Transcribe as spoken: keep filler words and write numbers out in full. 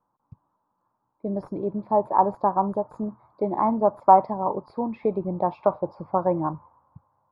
Wir müssen ebenfalls alles daran setzen, den Einsatz weiterer ozonschädigender Stoffe zu verringern.